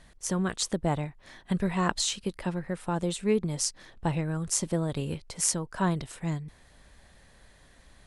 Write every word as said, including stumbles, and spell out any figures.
So much the better, and perhaps she could cover her father's rudeness by her own civility to so kind a friend.